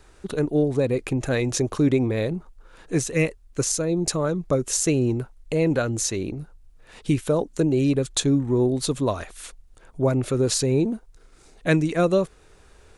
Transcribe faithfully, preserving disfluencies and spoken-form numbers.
and all that it contains, including man, is at the same time both seen and unseen, he felt the need of two rules of life, one for the seen and the other